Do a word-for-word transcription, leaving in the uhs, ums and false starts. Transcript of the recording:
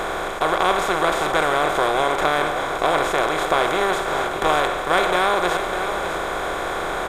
Obviously, Russ has been around for a long time. I want to say at least five years. But right now, this